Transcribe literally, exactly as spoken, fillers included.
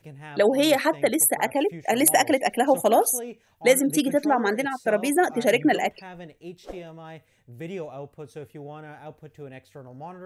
لو هي حتى لسه اكلت لسه اكلت اكلها وخلاص لازم تيجي تطلع من عندنا على الترابيزه تشاركنا الاكل.